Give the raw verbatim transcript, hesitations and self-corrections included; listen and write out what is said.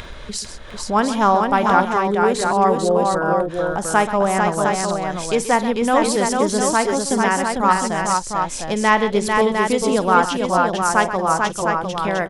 one held by Doctor Louis R. Wolfer, a psychoanalyst, is that hypnosis is a psychosomatic process in that it is both physiological and psychological in character.